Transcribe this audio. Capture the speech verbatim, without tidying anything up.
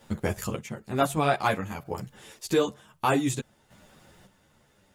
Macbeth color chart, and that's why I don't have one. Still, I used